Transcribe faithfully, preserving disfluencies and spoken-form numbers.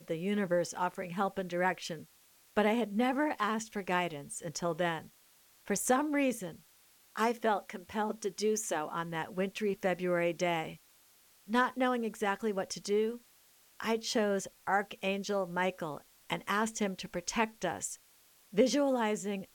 the universe offering help and direction, but I had never asked for guidance until then. For some reason, I felt compelled to do so on that wintry February day. Not knowing exactly what to do, I chose Archangel Michael and asked him to protect us, visualizing